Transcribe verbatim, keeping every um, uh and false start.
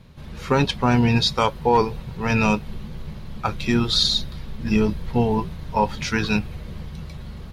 French Prime Minister Paul Reynaud accused Leopold of treason.